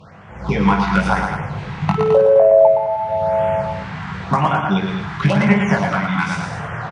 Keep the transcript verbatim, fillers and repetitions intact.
お待ちください。まもなく下り列車が参ります。